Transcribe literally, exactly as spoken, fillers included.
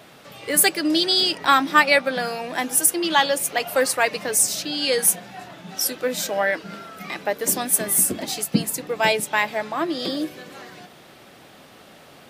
It's like a mini um, hot air balloon, and this is gonna be Lila's like first ride because she is super short. But this one, since she's being supervised by her mommy,